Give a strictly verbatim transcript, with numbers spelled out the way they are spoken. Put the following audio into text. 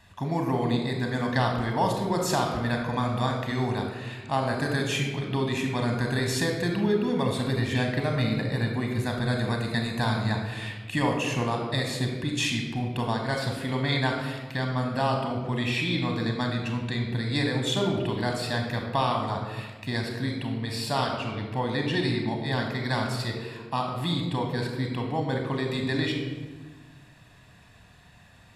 Comurroni e Damiano Caprio. I vostri WhatsApp, mi raccomando, anche ora al tre tre cinque dodici quarantatré settecentodventidue, ma lo sapete c'è anche la mail r v i che sta per Radio Vaticana Italia chiocciola s p c punto va. Grazie a Filomena che ha mandato un cuoricino, delle mani giunte in preghiera e un saluto. Grazie anche a Paola che ha scritto un messaggio che poi leggeremo, e anche grazie a Vito che ha scritto buon mercoledì delle